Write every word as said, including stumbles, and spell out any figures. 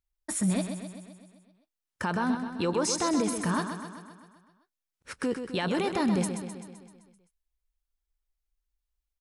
ますね。カバン汚したんですか？服破れたんです。